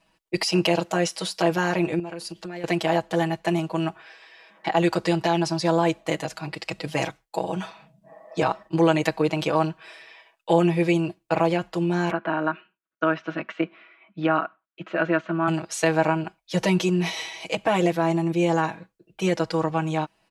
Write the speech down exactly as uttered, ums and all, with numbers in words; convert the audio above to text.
yksinkertaistus tai väärinymmärrys, mutta mä jotenkin ajattelen, että niin kun älykoti on täynnä sellaisia laitteita, jotka on kytketty verkkoon. Ja mulla niitä kuitenkin on, on hyvin rajattu määrä täällä toistaiseksi. Ja itse asiassa mä oon sen verran jotenkin epäileväinen vielä tietoturvan ja